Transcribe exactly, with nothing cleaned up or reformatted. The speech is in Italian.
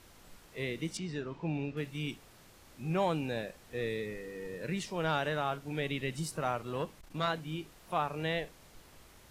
eh, decisero comunque di non eh, risuonare l'album e riregistrarlo, ma di farne